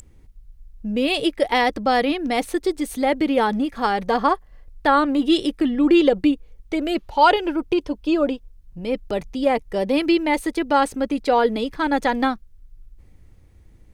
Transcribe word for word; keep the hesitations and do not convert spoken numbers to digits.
में इक ऐतबारें मैस्स च जिसलै बिरयानी खा 'रदा हा तां मिगी इक लुढ़ी लब्भी ते में फौरन रुट्टी थुक्की ओड़ी। में परतियै कदें बी मैस्स च बासमती चौल नेईं खाना चाह्न्नां।